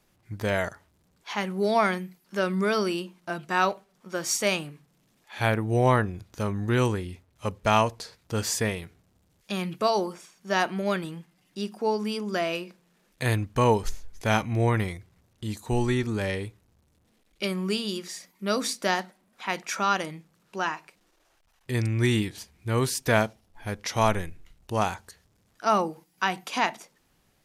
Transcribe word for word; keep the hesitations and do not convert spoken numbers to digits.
there. Had worn them really about the same. Had worn them really about the same. And both that morning equally lay. And both that morning equally lay. In leaves no step had trodden black. In leaves no step had trodden black. Oh, I kept